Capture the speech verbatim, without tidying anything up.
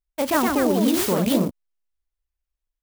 账户已锁定。